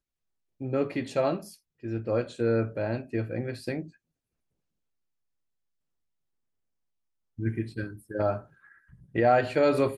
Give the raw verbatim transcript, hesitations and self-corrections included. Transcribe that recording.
Milky Chance, diese deutsche Band, die auf Englisch singt. Milky Chance, ja. Ja, ich höre so